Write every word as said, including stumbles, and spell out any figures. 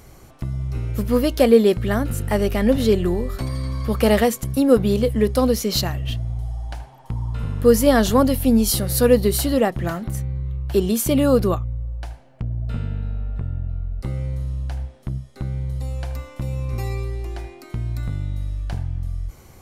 Vous pouvez caler les plinthes avec un objet lourd pour qu'elles restent immobiles le temps de séchage. Posez un joint de finition sur le dessus de la plinthe et lissez-le au doigt.